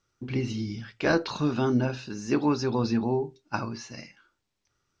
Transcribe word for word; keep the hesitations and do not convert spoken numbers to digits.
Plaisir quatre-vingt-neuf zéro zéro zéro à Auxerre